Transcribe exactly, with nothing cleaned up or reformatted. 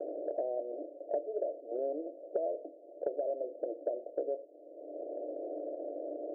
Um, I'll give it a room start, because that'll make some sense for this.